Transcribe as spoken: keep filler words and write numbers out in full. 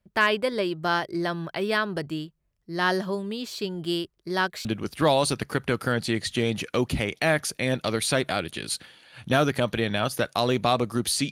ꯃꯇꯥꯏꯗ ꯂꯩꯕ ꯂꯝ ꯑꯌꯥꯝꯕꯗꯤ ꯂꯥꯜꯍꯧꯃꯤꯁꯤꯡꯒꯤ ꯂꯥꯛꯁꯤꯟ withdrawals at the cryptocurrency exchange O K X and other site outages. Now the company announced that Alibaba Group C